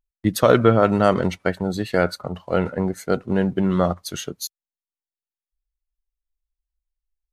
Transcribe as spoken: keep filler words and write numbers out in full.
Die Zollbehörden haben entsprechende Sicherheitskontrollen eingeführt, um den Binnenmarkt zu schützen.